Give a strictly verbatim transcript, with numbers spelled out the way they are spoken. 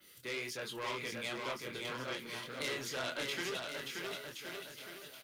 days as well, getting amped up for the tournament, is uh, a tradition.